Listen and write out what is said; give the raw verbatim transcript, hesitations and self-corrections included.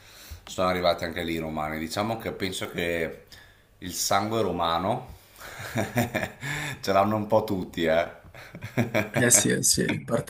sono arrivati anche lì i romani. Diciamo che penso che il sangue romano ce l'hanno un po' tutti, eh. Eh sì, eh sì,